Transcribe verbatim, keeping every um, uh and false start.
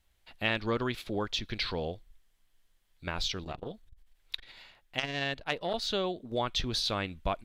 and rotary four to control master level. And I also want to assign button